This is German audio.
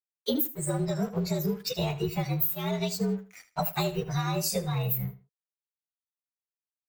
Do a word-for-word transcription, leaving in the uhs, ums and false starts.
Insbesondere untersuchte er Differentialrechnung auf algebraische Weise.